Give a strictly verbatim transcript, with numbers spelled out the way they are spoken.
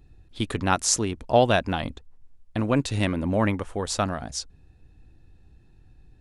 He could not sleep all that night, and went to him in the morning before sunrise.